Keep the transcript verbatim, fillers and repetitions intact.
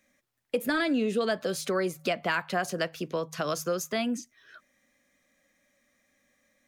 it's not unusual that those stories get back to us or that people tell us those things.